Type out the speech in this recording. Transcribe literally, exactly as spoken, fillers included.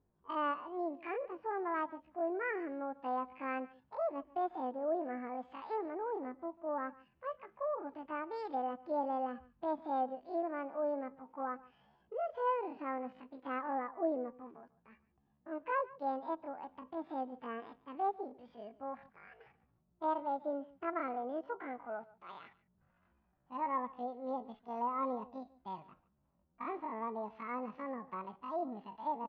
Ää, niin kantasuomalaiset kuin maahanmuuttajatkaan eivät peseydy uimahallissa ilman uimapukua, vaikka kuulutetaan viidellä kielellä peseydy ilman uimapukua. Myös höyrysaunassa pitää olla uimapuvutta. On kaikkien etu, että peseydytään, että vesi pysyy puhtaana. Terveisin tavallinen sukankuluttaja. Seuraavaksi mietiskelee Anja Kitteltä. Kansanradiossa aina sanotaan, että ihmiset eivät